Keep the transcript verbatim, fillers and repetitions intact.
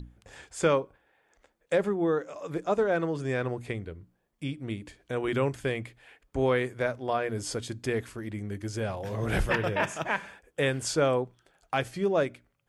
So everywhere, the other animals in the animal kingdom eat meat, and we don't think, boy, that lion is such a dick for eating the gazelle or whatever it is. And so I feel like